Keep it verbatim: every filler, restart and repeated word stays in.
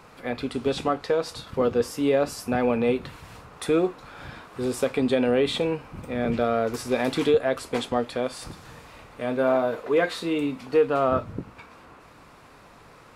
Antutu benchmark test for the C S nine one eight two. This is second generation, and uh, this is the Antutu X benchmark test. And uh, we actually did uh,